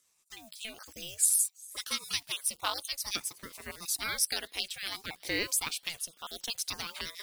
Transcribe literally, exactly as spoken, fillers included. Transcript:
Thank you, Elise. The Content Fancy Politics will have support from our listeners. Go to patreon.com slash fancypolitics to learn how